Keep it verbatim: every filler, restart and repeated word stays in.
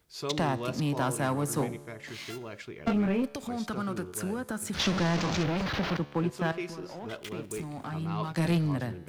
Stetig mehr das auch so. Im Reto kommt aber noch dazu, dass sich schon gegen die Rechte der Polizei noch an ihn erinnern.